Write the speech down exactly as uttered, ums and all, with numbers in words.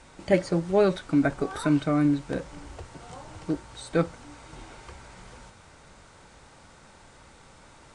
It takes a while to come back up sometimes, but oops, stuck.